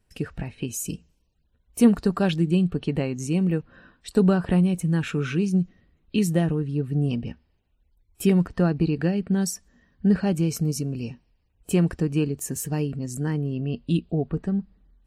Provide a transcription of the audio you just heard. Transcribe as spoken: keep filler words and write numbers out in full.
профессий. Тем, кто каждый день покидает землю, чтобы охранять нашу жизнь и здоровье в небе. Тем, кто оберегает нас, находясь на земле. Тем, кто делится своими знаниями и опытом,